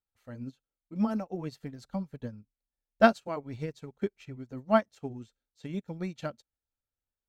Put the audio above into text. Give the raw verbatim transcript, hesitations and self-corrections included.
friends, we might not always feel as confident. That's why we're here to equip you with the right tools so you can reach out